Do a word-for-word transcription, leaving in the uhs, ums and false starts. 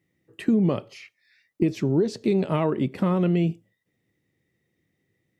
too much. It's risking our economy